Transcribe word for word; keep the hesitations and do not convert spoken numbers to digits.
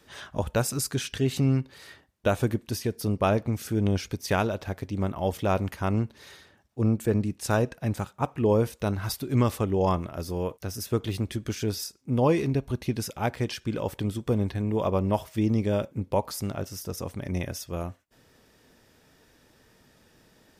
Auch das ist gestrichen. Dafür gibt es jetzt so einen Balken für eine Spezialattacke, die man aufladen kann. Und wenn die Zeit einfach abläuft, dann hast du immer verloren. Also das ist wirklich ein typisches, neu interpretiertes Arcade-Spiel auf dem Super Nintendo, aber noch weniger in Boxen, als es das auf dem N E S war.